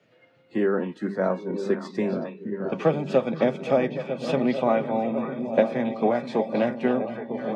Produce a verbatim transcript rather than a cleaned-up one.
Here in two thousand sixteen, the presence of an F-type seventy-five ohm F M coaxial connector